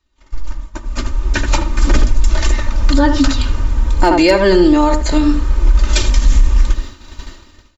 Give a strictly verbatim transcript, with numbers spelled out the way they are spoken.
Объявлен мертвым.